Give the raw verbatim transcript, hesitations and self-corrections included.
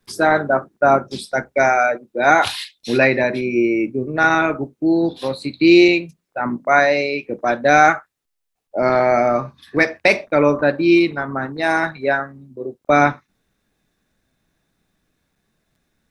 daftar pustaka juga, mulai dari jurnal, buku, proceeding, sampai kepada uh, webpack kalau tadi namanya yang berupa